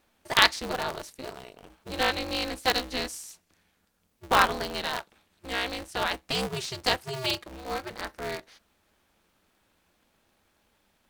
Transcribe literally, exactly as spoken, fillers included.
That's actually what I was feeling. You know what I mean? Instead of just bottling it up. You know what I mean? So I think we should definitely make more of an effort